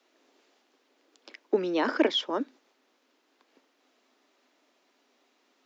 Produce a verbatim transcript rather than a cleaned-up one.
У меня хорошо.